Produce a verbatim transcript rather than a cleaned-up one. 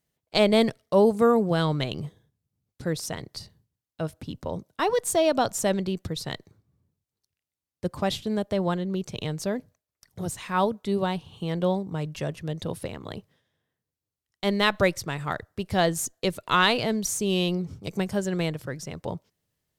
And an overwhelming percent of people, I would say about seventy percent, the question that they wanted me to answer was, how do I handle my judgmental family? And that breaks my heart, because if I am seeing, like my cousin Amanda, for example,